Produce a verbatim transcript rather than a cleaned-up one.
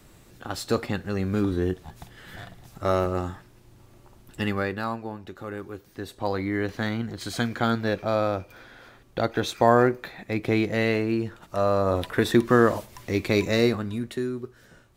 I still can't really move it. Uh, anyway, now I'm going to coat it with this polyurethane. It's the same kind that uh, Doctor Spark, aka uh, Chris Hooper, aka on YouTube,